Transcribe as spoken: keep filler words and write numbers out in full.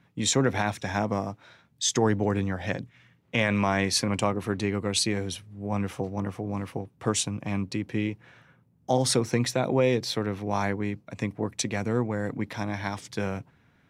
You sort of have to have a storyboard in your head. And my cinematographer, Diego Garcia, who's a wonderful, wonderful, wonderful person and D P, also thinks that way. It's sort of why we, I think, work together, where we kind of have to